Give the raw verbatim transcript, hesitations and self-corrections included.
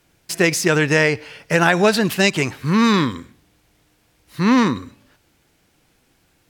steaks the other day, and I wasn't thinking, hmm, hmm.